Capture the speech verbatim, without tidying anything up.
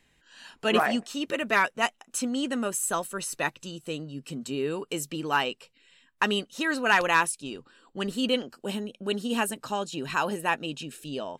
But right. if you keep it about that, to me, the most self-respect-y thing you can do is be like, I mean, here's what I would ask you. When he didn't, when, when he hasn't called you, how has that made you feel?